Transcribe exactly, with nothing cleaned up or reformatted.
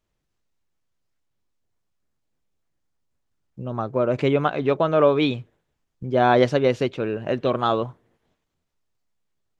No me acuerdo. Es que yo, ma- yo cuando lo vi, ya, ya se había deshecho el, el tornado.